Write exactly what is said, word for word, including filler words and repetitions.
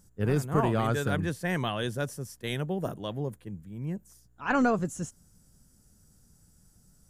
It is know. pretty I mean, awesome. I'm just saying, Molly, is that sustainable, that level of convenience? I don't know if it's sustainable.